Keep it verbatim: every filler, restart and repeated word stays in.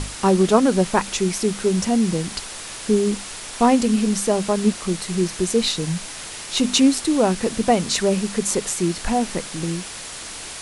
I would honour the factory superintendent, who, finding himself unequal to his position, should choose to work at the bench where he could succeed perfectly.